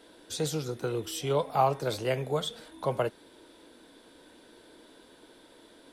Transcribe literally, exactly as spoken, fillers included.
Processos de traducció a altres llengües, com per